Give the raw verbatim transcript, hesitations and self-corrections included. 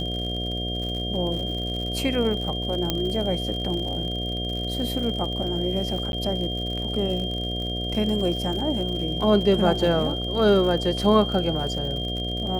뭐 치료를 받거나 문제가 있었던 걸 수술을 받거나 이래서 갑자기 보게 되는 거 있잖아요, 우리. 어, 네, 맞아요. 어, 맞아요. 정확하게 맞아요. 어,